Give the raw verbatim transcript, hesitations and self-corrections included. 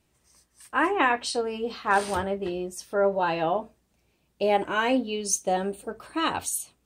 I actually had one of these for a while, and I used them for crafts.